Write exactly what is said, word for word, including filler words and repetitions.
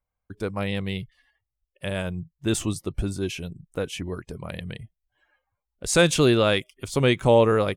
worked at Miami, and this was the position that she worked at Miami. Essentially, like, if somebody called her, like,